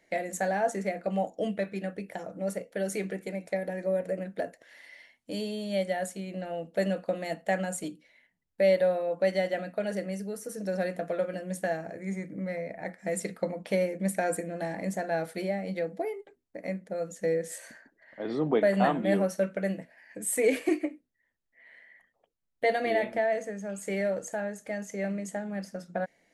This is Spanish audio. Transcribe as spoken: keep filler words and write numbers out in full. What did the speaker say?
Quedar ensalada, si sea como un pepino picado, no sé, pero siempre tiene que haber algo verde en el plato. Y ella sí no, pues no come tan así. Pero pues ya, ya me conoce mis gustos, entonces ahorita por lo menos me está diciendo, me acaba de decir como que me estaba haciendo una ensalada fría y yo, bueno, entonces, Eso es un buen pues nada, me dejó cambio. sorprender. Sí. Pero mira que Bien. a veces han sido, sabes que han sido mis almuerzos para